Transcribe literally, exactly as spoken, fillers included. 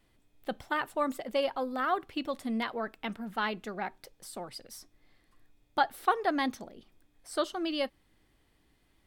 The platforms, they allowed people to network and provide direct sources. But fundamentally, social media